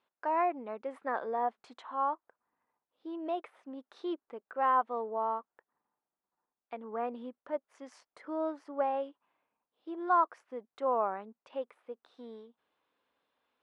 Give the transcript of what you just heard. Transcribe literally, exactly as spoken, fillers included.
gardener does not love to talk. He makes me keep the gravel walk. And when he puts his tools away, he locks the door and takes the key.